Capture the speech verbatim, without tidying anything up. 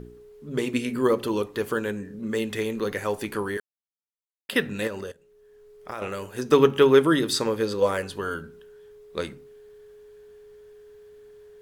maybe he grew up to look different and maintained like a healthy career. Kid nailed it. I don't know. His the delivery of some of his lines were like